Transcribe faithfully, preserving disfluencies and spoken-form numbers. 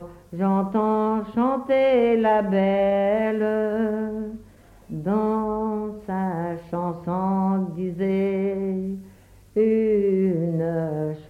J'entends chanter la belle dans sa chanson, disait une